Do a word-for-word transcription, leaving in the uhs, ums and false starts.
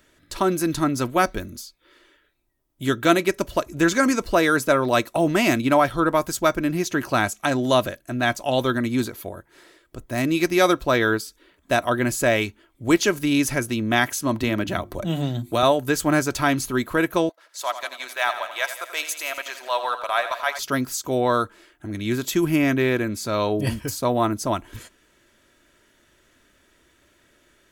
tons and tons of weapons. You're going to get the play. There's going to be the players that are like, oh man, you know, I heard about this weapon in history class. I love it. And that's all they're going to use it for. But then you get the other players that are going to say, which of these has the maximum damage output? Mm-hmm. Well, this one has a times three critical, so I'm going to use that one. Yes, the base damage is lower, but I have a high strength score. I'm going to use a two-handed, and so so on and so on.